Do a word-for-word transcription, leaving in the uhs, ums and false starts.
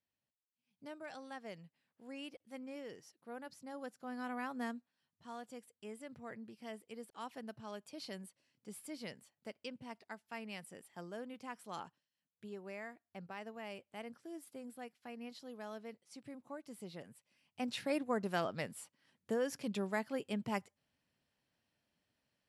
Number eleven, read the news. Grown-ups know what's going on around them. Politics is important because it is often the politicians' decisions that impact our finances. Hello, new tax law. Be aware, and by the way, that includes things like financially relevant Supreme Court decisions and trade war developments. Those can directly impact